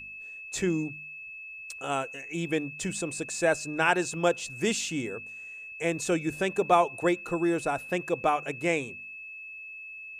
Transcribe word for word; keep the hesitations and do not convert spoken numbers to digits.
to uh, even to some success, not as much this year. And so you think about great careers. I think about, again,